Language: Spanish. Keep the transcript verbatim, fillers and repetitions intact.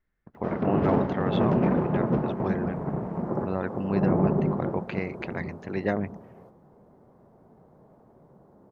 por alguna u otra razón, y ya pues vuelven, ¿verdad? Algo muy dramático, algo que, que a la gente le llame.